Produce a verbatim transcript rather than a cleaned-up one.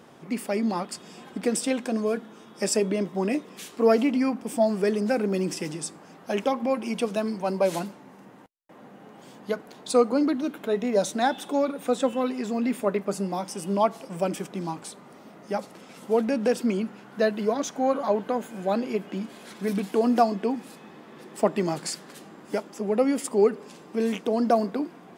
five marks, you can still convert S I B M Pune, provided you perform well in the remaining stages. I'll talk about each of them one by one. Yep. So going back to the criteria, SNAP score, first of all, is only forty percent marks, is not one hundred fifty marks. Yep. What does this mean? That your score out of one eighty will be toned down to forty marks. Yep. So whatever you've scored will tone down to